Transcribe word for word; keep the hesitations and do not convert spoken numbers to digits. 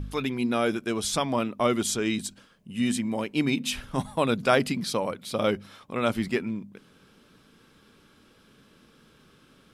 letting me know that there was someone overseas using my image on a dating site. So I don't know if he's getting...